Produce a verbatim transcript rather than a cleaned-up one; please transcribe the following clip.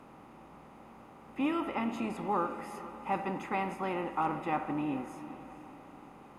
Few of Enchi's works have been translated out of Japanese.